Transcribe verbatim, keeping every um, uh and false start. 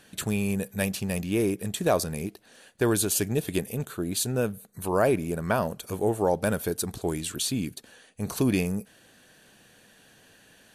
Between nineteen ninety-eight and two thousand eight, there was a significant increase in the variety and amount of overall benefits employees received, including